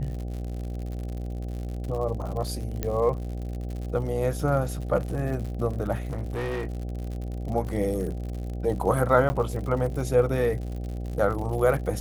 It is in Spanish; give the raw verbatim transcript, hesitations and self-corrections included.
No, hermano, sí, yo también esa, esa parte de donde la gente como que te coge rabia por simplemente ser de, de algún lugar específico.